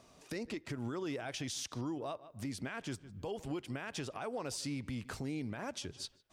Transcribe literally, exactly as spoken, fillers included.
think it could really actually screw up these matches, both which matches I want to see be clean matches.